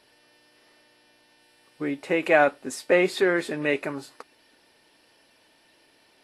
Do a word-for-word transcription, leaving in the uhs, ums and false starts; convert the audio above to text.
We take out the spacers and make them